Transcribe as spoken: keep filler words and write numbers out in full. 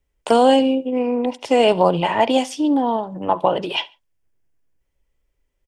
Todo el este de volar y así no, no podría.